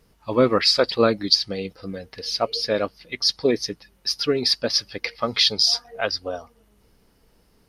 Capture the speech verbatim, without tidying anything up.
However, such languages may implement a subset of explicit string-specific functions as well.